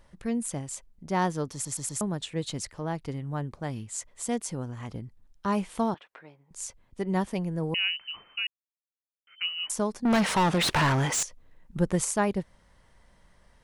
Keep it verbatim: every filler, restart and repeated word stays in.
The princess, dazzled to see so much riches collected in one place, said to Aladdin, "I thought, Prince, that nothing in the world Sultan my father's palace, but the sight of